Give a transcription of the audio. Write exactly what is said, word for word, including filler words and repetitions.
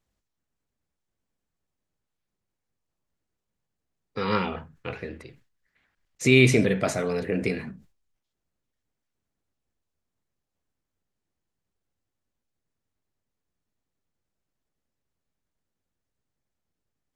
Ah, Argentina. Sí, siempre pasa algo en Argentina.